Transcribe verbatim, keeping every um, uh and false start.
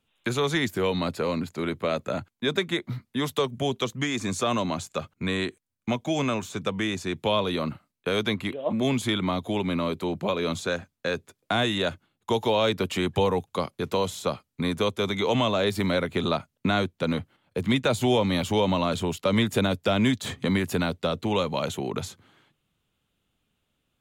Ja se on siisti homma, että se onnistuu ylipäätään. Jotenkin, just kun puhut tuosta biisin sanomasta, niin mä oon kuunnellut sitä biisiä paljon. Ja jotenkin Joo. mun silmään kulminoituu paljon se, että äijä, koko Aito G-porukka ja tossa, niin te ootte jotenkin omalla esimerkillä näyttänyt, että mitä Suomi ja suomalaisuus, tai miltä se näyttää nyt ja miltä se näyttää tulevaisuudessa.